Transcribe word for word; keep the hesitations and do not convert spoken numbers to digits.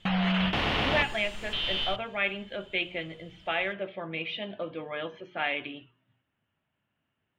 New Atlantis and other writings of Bacon inspired the formation of the Royal Society.